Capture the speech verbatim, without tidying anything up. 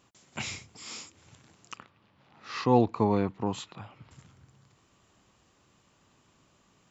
шелковое просто